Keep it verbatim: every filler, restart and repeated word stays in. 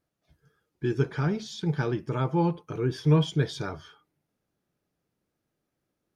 Bydd y cais yn cael ei drafod yr wythnos nesaf.